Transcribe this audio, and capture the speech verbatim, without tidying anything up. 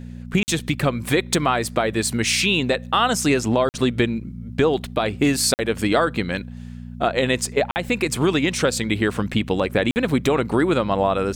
He's just become victimized by this machine that honestly has largely been built by his side of the argument. Uh, and it's I think it's really interesting to hear from people like that. Even if we don't agree with them on a lot of this,